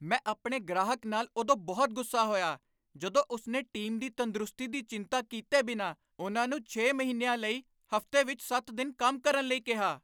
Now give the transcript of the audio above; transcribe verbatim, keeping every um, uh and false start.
ਮੈਂ ਆਪਣੇ ਗ੍ਰਾਹਕ ਨਾਲ ਉਦੋਂ ਬਹੁਤ ਗੁੱਸਾ ਹੋਇਆ ਜਦੋਂ ਉਸਨੇ ਟੀਮ ਦੀ ਤੰਦਰੁਸਤੀ ਦੀ ਚਿੰਤਾ ਕੀਤੇ ਬਿਨਾਂ ਉਨ੍ਹਾਂ ਨੂੰ ਛੇ ਮਹੀਨਿਆਂ ਲਈ ਹਫ਼ਤੇ ਵਿੱਚ ਸੱਤ ਦਿਨ ਕੰਮ ਕਰਨ ਲਈ ਕਿਹਾ